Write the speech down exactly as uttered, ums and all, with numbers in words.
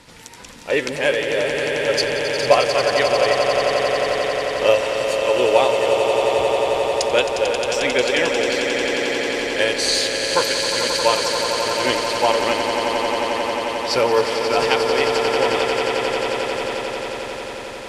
I even had a, uh, that's a bought a timer giveaway uh, a little while ago. But uh, this thing does intervals, and it's perfect for doing Tabata, for doing Tabata running. So we're about halfway to the warm-up.